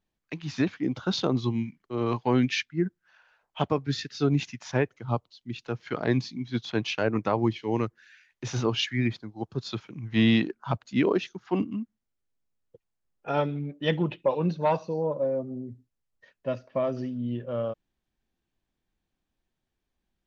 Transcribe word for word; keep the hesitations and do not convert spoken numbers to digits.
eigentlich sehr viel Interesse an so einem äh, Rollenspiel, habe aber bis jetzt noch nicht die Zeit gehabt, mich dafür eins irgendwie so zu entscheiden. Und da, wo ich wohne, ist es auch schwierig, eine Gruppe zu finden. Wie habt ihr euch gefunden? Ähm, ja gut, bei uns war es so, ähm, dass quasi äh,